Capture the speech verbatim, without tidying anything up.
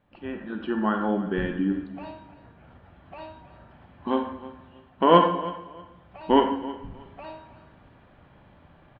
Can't enter my home, Bandu. Huh? Huh? Huh?